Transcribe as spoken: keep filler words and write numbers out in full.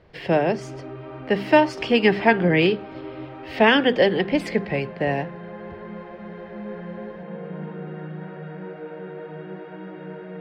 First, the first king of Hungary founded an episcopate there.